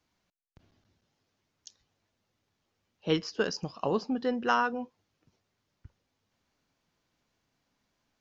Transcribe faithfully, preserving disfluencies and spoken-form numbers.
Hältst du es noch aus mit den Blagen?